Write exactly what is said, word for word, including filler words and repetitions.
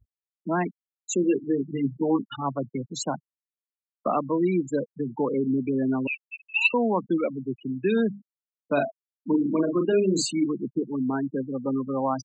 right? So that they, they don't have a deficit. But I believe that they've got to maybe then allow or do whatever they can do. But when, when I go down and see what the people in Manchester have done over the last